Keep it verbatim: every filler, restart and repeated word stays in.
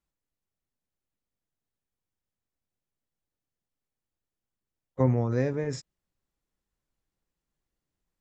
Como debes.